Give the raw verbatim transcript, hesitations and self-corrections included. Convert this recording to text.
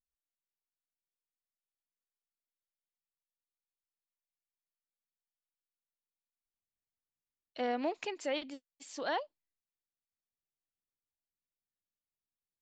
آه، ممكن تعيد السؤال؟